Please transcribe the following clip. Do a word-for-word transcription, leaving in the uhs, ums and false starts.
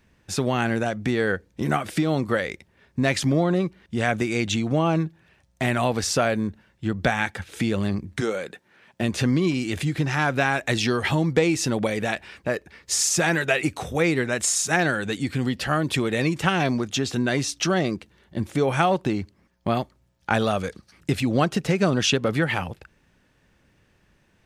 of wine or that beer, you're not feeling great. Next morning, you have the A G one, and all of a sudden, you're back feeling good. And to me, if you can have that as your home base in a way, that that center, that equator, that center that you can return to at any time with just a nice drink and feel healthy, well, I love it. If you want to take ownership of your health,